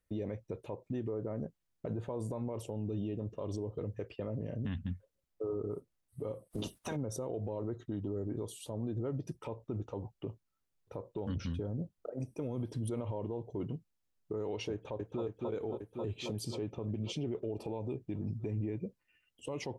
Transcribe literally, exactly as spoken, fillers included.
yemekte tatlıyı böyle hani hadi fazladan varsa onu da yiyelim tarzı bakarım. Hep yemem yani. Hı hı. Ee, gittim mesela o barbekülüydü böyle biraz susamlıydı ve bir tık tatlı bir tavuktu. Tatlı olmuştu hı hı. yani. Ben gittim onu bir tık üzerine hardal koydum. Böyle o şey tatlı, tatlı ve o ekşimsi şey tadı birleşince bir ortaladı, bir dengeledi. Sonra çok